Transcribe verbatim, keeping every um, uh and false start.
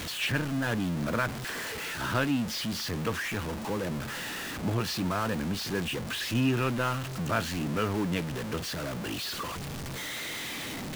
Černalý mrak, halící se do všeho kolem. Mohl si málem myslet, že příroda vaří mlhu někde docela blízko.